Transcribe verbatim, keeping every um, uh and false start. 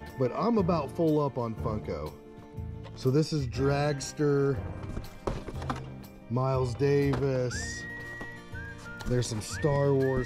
but I'm about full up on Funko. So this is Dragster, Miles Davis. There's some Star Wars